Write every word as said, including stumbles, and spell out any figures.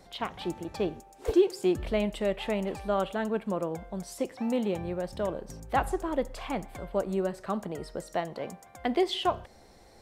ChatGPT. DeepSeek claimed to have trained its large language model on six million US dollars. That's about a tenth of what U S companies were spending. And this shocked